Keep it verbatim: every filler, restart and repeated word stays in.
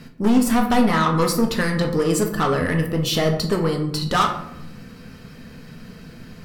Leaves have by now mostly turned a blaze of color and have been shed to the wind to dot